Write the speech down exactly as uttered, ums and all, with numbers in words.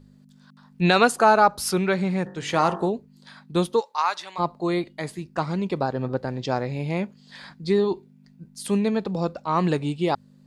नमस्कार, आप सुन रहे हैं तुषार को। दोस्तों, आज हम आपको एक ऐसी कहानी के बारे में बताने जा रहे हैं जो सुनने में तो बहुत आम लगेगी